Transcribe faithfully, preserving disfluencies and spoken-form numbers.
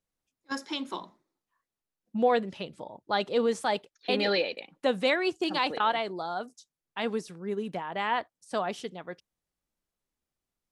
It was painful. More than painful. Like it was like humiliating. The very thing Completely. I thought I loved, I was really bad at. So I should never.